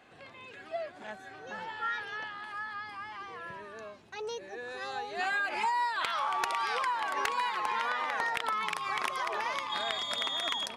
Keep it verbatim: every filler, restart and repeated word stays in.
That's cool. I need the color. Yeah, yeah.